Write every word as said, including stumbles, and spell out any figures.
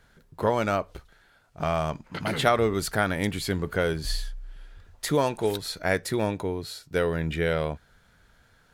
growing up, um, my childhood was kind of interesting because two uncles, I had two uncles that were in jail.